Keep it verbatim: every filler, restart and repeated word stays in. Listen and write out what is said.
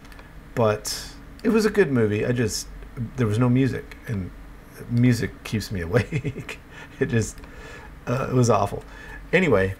But it was a good movie. I just, there was no music, and music keeps me awake. It just, uh, it was awful. Anyway,